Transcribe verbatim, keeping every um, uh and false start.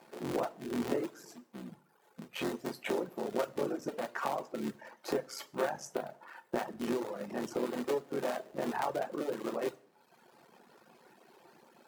what makes Jesus joyful? What, what is it that caused them to express that, that joy? And so we're going to go through that and how that really relates